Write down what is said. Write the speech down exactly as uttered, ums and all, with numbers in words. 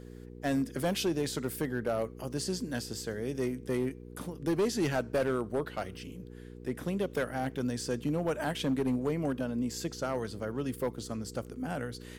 And eventually they sort of figured out, oh, this isn't necessary. They they they basically had better work hygiene. They cleaned up their act and they said, you know what, actually I'm getting way more done in these six hours if I really focus on the stuff that matters.